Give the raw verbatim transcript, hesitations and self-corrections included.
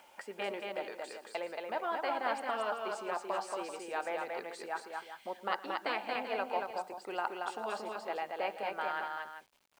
venyttelyksi. Eli me, me vaan tehdään staattisia, passiivisia venytyksiä, mutta mä itse henkilökohtaisesti kyllä suosittelen tekemään